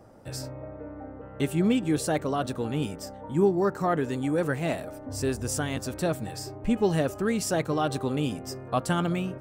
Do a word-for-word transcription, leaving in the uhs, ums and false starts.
If you meet your psychological needs, you will work harder than you ever have, says the Science of Toughness. People have three psychological needs: autonomy,